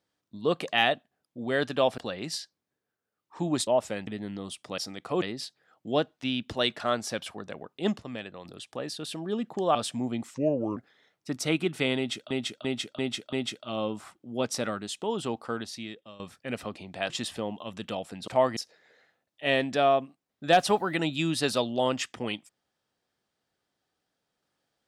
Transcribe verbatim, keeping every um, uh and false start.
look at where the Dolphins plays, who was offended in those plays and the coaches, what the play concepts were that were implemented on those plays. So some really cool us moving forward to take advantage, advantage, advantage of what's at our disposal, courtesy of N F L Game Pass film of the Dolphins targets. And um, that's what we're going to use as a launch point